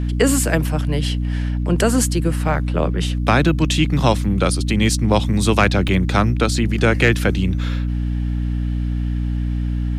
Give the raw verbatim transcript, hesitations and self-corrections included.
Ist es einfach nicht. Und das ist die Gefahr, glaube ich. Beide Boutiquen hoffen, dass es die nächsten Wochen so weitergehen kann, dass sie wieder Geld verdienen.